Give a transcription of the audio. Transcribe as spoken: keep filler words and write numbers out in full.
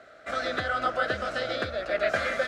Tu dinero no puede conseguir, que te sirve.